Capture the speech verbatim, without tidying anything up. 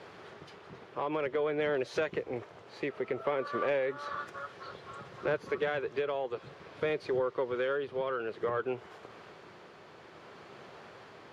I'm going to go in there in a second and see if we can find some eggs. That's the guy that did all the fancy work over there. He's watering his garden.